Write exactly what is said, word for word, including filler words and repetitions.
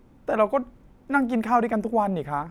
แต่เราก็นั่งกินข้าวด้วยกันทุกวันนี่คะ